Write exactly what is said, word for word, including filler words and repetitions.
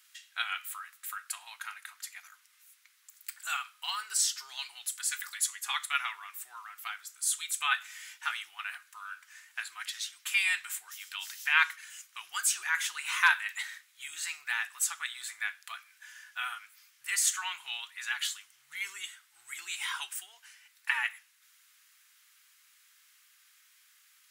uh, for it for it to all kind of come together. Um, on the stronghold specifically, so we talked about how round four, round five is the sweet spot, how you want to have burned as much as you can before you build it back. But once you actually have it, using that, let's talk about using that button. Um, this stronghold is actually really, really helpful at